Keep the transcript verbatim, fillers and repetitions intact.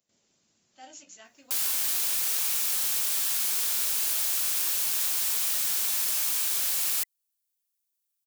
That is exactly what